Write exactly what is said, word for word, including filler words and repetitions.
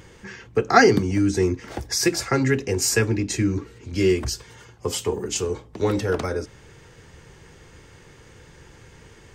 But I am using six hundred seventy-two gigs of storage. So one terabyte is